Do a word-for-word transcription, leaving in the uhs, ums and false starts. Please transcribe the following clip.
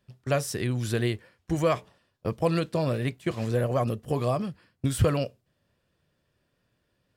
place et où vous allez pouvoir euh, prendre le temps de la lecture quand vous allez revoir notre programme. Nous allons